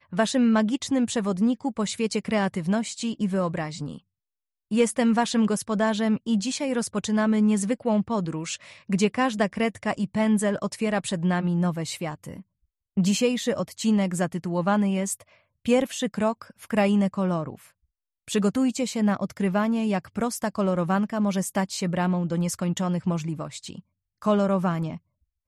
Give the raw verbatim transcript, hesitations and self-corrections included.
waszym magicznym przewodniku po świecie kreatywności i wyobraźni. Jestem waszym gospodarzem i dzisiaj rozpoczynamy niezwykłą podróż, gdzie każda kredka i pędzel otwiera przed nami nowe światy. Dzisiejszy odcinek zatytułowany jest Pierwszy krok w krainę kolorów. Przygotujcie się na odkrywanie, jak prosta kolorowanka może stać się bramą do nieskończonych możliwości. Kolorowanie.